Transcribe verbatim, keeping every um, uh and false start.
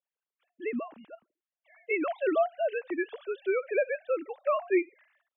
Les morts vivants. Et non seulement ça, je suis sûr que c'est sûr que la personne pour tenter